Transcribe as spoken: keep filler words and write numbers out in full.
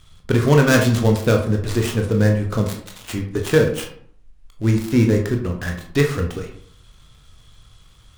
But if one imagines oneself in the position of the men who constitute the church, we see they could not act differently.